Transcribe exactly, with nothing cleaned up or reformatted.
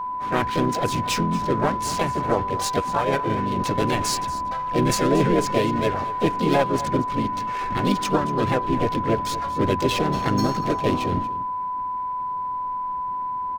actions as you choose the right set of rockets to fire Ernie into the nest. In this hilarious game there are fifty levels to complete, and each one will help you get to grips with addition and multiplication.